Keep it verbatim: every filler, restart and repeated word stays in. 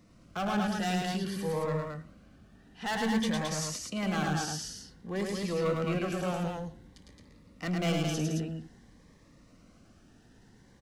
I want to thank you for having trust in us with your beautiful, amazing